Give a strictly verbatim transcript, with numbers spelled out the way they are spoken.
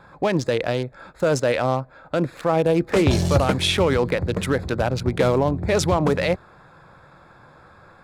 Wednesday A, Thursday R, and Friday P. But I'm sure you'll get the drift of that as we go along. Here's one with A.